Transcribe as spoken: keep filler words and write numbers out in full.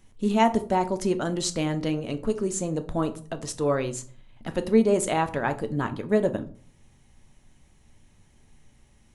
He had the faculty of understanding and quickly seeing the point of the stories, and for three days after, I could not get rid of him.